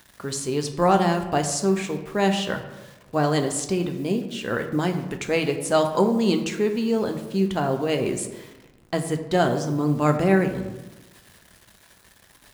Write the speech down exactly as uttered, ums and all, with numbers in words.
Grisey is brought out by social pressure, while in a state of nature it might have betrayed itself only in trivial and futile ways, as it does among barbarians.